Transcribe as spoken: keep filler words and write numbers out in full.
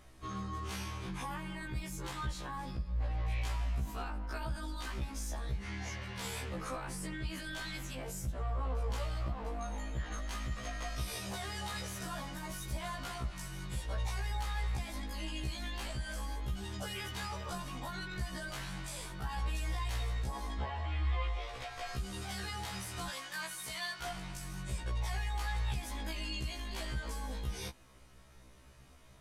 High on this motion, fuck all the warning signs. We're crossing these lines, yes, Lord. Everyone's calling us terrible, but everyone isn't me and you. We just know what we wanna do. Why be like everyone's calling us terrible, but everyone isn't me and you.